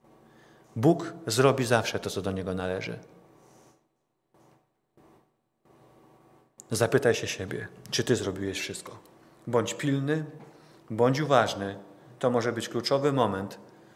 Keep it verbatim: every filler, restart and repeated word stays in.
Bóg zrobi zawsze to, co do Niego należy. Zapytaj się siebie, czy ty zrobiłeś wszystko. Bądź pilny, bądź uważny. To może być kluczowy moment,